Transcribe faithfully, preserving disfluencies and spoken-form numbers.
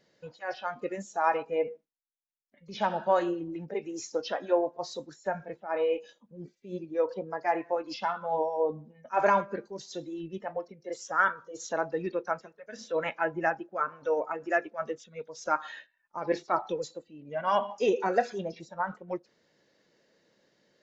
Mi piace anche pensare che, diciamo, poi l'imprevisto, cioè io posso pur sempre fare un figlio che magari poi, diciamo, avrà un percorso di vita molto interessante e sarà d'aiuto a tante altre persone, al di là di quando, al di là di quando, insomma, io possa aver fatto questo figlio, no? E alla fine ci sono anche molti